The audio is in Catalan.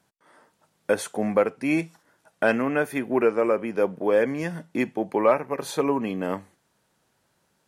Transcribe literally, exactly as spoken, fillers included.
Es convertí en una figura de la vida bohèmia i popular barcelonina.